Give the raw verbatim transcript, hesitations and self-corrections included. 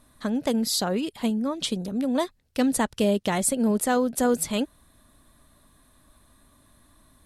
肯定水係安全飲用呢？今集嘅解釋澳洲就請